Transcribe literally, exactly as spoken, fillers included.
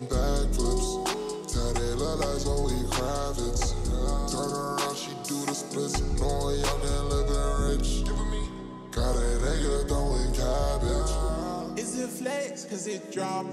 Backflips, tell they look like Zoe Kravitz. Turn around, she do the splits. Knowing young and living rich. Got a nigga throwing cabbage. Is it flex? Cause it drop.